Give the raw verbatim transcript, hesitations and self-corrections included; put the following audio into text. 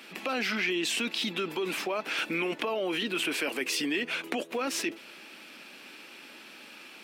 Pas juger ceux qui, de bonne foi, n'ont pas envie de se faire vacciner. Pourquoi? C'est